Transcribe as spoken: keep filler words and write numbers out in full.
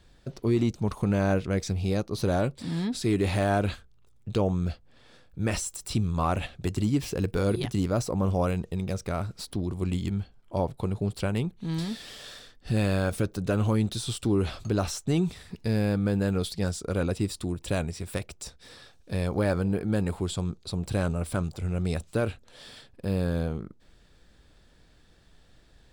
och elitmotionärverksamhet och sådär, mm. så är det här de mest timmar bedrivs eller bör yeah. bedrivas om man har en, en ganska stor volym av konditionsträning. Mm. Eh, för att den har ju inte så stor belastning eh, men ändå ganska relativt stor träningseffekt. Eh, och även människor som, som tränar femtonhundra meter eh,